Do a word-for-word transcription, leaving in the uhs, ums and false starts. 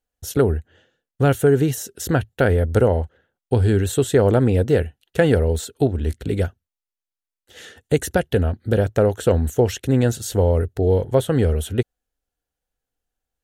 känslor, varför viss smärta är bra och hur sociala medier kan göra oss olyckliga. Experterna berättar också om forskningens svar på vad som gör oss lyckliga.